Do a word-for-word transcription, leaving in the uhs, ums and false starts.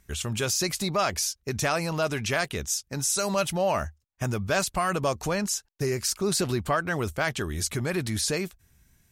from just sixty bucks, Italian leather jackets, and so much more. And the best part about Quince, they exclusively partner with factories committed to safe,